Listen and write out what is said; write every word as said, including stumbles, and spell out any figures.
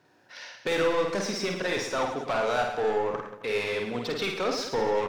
pero casi siempre está ocupada por eh, muchachitos, por